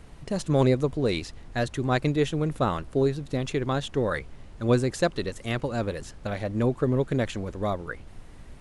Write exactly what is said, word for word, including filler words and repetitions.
The testimony of the police as to my condition when found fully substantiated my story and was accepted as ample evidence that I had no criminal connection with the robbery.